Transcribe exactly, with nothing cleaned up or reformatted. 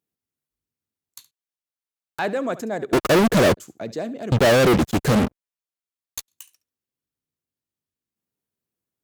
Adama tana da ƙoƙarin karatu a Jami'ar Bayero da ke Kano.